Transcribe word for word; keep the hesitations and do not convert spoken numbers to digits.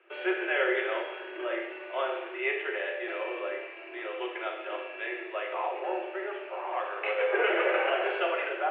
sitting there, you know, like on the internet, you know, like, you know, looking up dumb things like, oh, world's biggest frog or whatever. Like there's somebody in the back.